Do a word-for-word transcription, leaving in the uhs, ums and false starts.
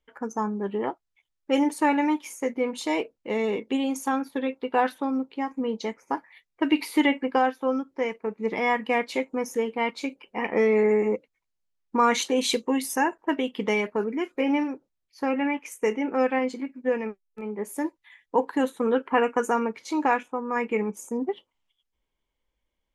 kazandırıyor. Benim söylemek istediğim şey, eee, bir insan sürekli garsonluk yapmayacaksa tabii ki sürekli garsonluk da yapabilir. Eğer gerçek mesleği, gerçek, eee, maaşlı işi buysa tabii ki de yapabilir. Benim söylemek istediğim öğrencilik dönemindesin, okuyorsundur, para kazanmak için garsonluğa girmişsindir.